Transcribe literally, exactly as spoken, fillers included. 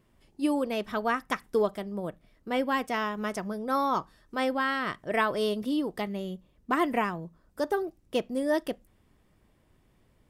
อยู่ในภาวะกักตัวกันหมดไม่ว่าจะมาจากเมืองนอกไม่ว่าเราเองที่อยู่กันในบ้านเราก็ต้องเก็บเนื้อเก็บ